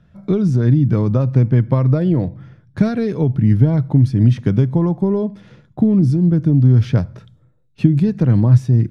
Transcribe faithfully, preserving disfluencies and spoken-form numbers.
îl zări deodată pe Pardaion, care o privea cum se mișcă de colo-colo cu un zâmbet înduioșat. Huguet rămase